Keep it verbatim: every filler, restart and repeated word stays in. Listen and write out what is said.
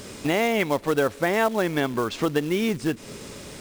name or for their family members, for the needs that